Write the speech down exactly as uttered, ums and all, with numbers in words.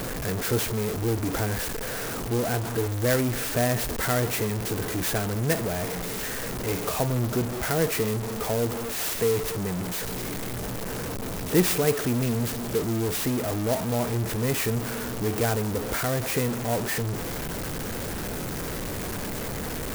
and trust me, it will be passed, will add the very first parachain to the Kusama network, a common good parachain called State Mint. This likely means that we will see a lot more information regarding the parachain auction